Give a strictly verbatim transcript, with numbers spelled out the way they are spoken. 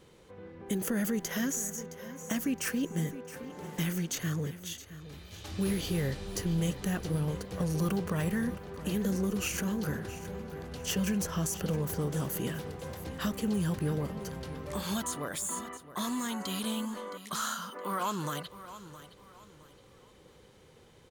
And for every test, every treatment, every challenge, we're here to make that world a little brighter and a little stronger. Children's Hospital of Philadelphia. How can we help your world? What's worse, online dating or online?